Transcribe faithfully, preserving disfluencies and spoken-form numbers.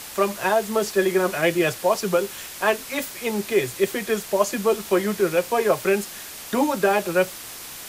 from as much Telegram I D as possible. And if in case, if it is possible for you to refer your friends, do that ref